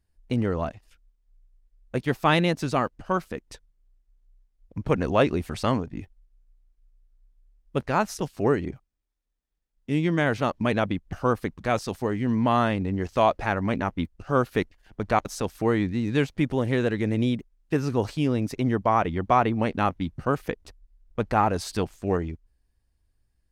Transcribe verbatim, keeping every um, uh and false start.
in your life. Like your finances aren't perfect. I'm putting it lightly for some of you. But God's still for you. You know, your marriage not, might not be perfect, but God's still for you. Your mind and your thought pattern might not be perfect, but God's still for you. There's people in here that are going to need physical healings in your body. Your body might not be perfect, but God is still for you.